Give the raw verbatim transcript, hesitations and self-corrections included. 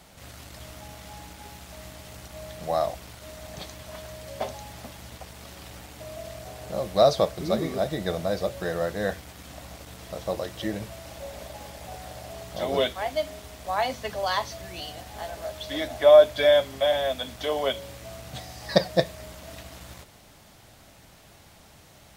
Wow. Oh, glass weapons. I could, I could get a nice upgrade right here. I felt like cheating. Do it. Why, the, why is the glass green? I don't know. Be a goddamn man and do it.